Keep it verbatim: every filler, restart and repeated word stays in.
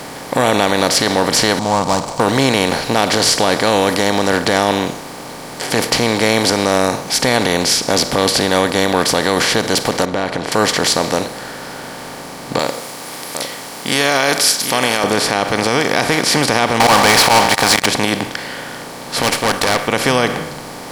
or I mean not see it more, but see it more like for meaning, not just like, oh, a game when they're down fifteen games in the standings, as opposed to, you know, a game where it's like, oh shit, this put them back in first or something. But yeah, it's funny how this happens. I think I think it seems to happen more in baseball because you just need so much more depth. But I feel like